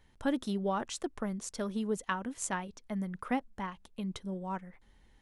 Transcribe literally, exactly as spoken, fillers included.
Puddocky watched the prince till he was out of sight and then crept back into the water.